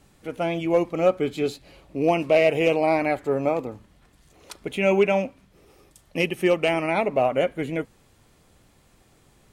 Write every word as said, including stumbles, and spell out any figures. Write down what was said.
Everything you open up is just one bad headline after another. But, you know, we don't need to feel down and out about that because, you know,